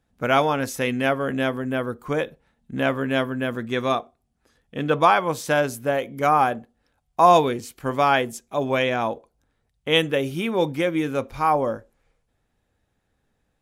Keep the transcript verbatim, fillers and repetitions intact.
But I want to say never, never, never quit. Never, never, never give up. And the Bible says that God always provides a way out, and that He will give you the power